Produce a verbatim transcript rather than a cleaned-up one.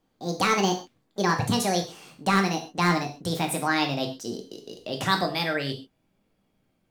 a dominant, you know, a potentially dominant, dominant defensive line and a, a complementary